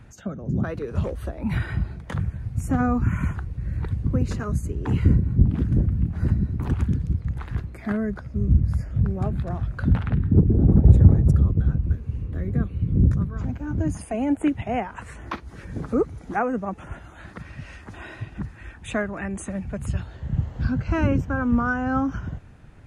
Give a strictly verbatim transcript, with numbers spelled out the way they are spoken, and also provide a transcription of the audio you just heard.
It's totally why I do the whole thing. So we shall see. Caragloos, Love Rock. I'm not quite sure why it's called that, but there you go. Love Rock. Check out this fancy path. Oop, that was a bump. I'm sure it'll end soon, but still. Okay, it's about a mile